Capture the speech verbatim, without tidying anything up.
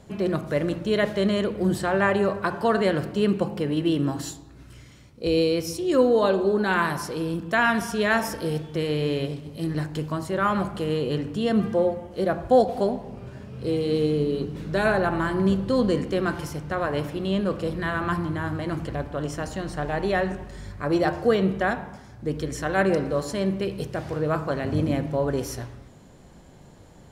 nos permitiera tener un salario acorde a los tiempos que vivimos. Eh, sí hubo algunas instancias este, en las que considerábamos que el tiempo era poco, eh, dada la magnitud del tema que se estaba definiendo, que es nada más ni nada menos que la actualización salarial, habida cuenta de que el salario del docente está por debajo de la línea de pobreza.